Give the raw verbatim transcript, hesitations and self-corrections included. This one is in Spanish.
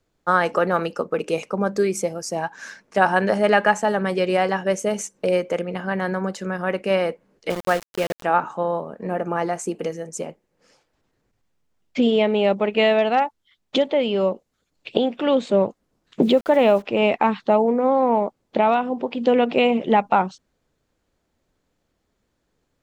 Ah, económico, porque es como tú dices, o sea, trabajando desde la casa la mayoría de las veces eh, terminas ganando mucho mejor que en cualquier trabajo normal así presencial. Sí, amiga, porque de verdad, yo te digo, incluso yo creo que hasta uno trabaja un poquito lo que es la paz.